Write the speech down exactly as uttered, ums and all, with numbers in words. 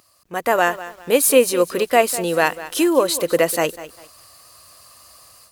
またはメッセージを繰り返すにはきゅうを押してください。